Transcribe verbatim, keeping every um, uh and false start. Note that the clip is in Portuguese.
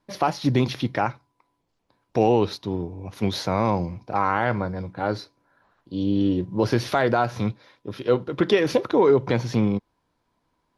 fácil de identificar posto, a função, a arma, né, no caso. E você se fardar assim. Eu, eu- porque sempre que eu, eu penso assim,